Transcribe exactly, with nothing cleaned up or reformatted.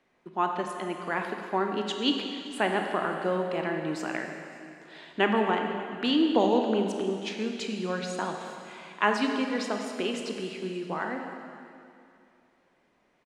You want this in a graphic form each week? Sign up for our Go Getter newsletter. Number one, being bold means being true to yourself. As you give yourself space to be who you are,